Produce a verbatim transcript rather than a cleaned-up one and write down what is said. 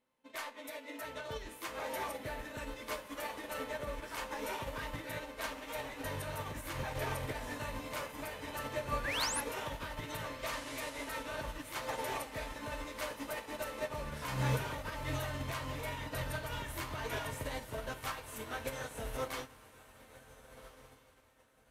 Stand for the fight, see my girls are for me.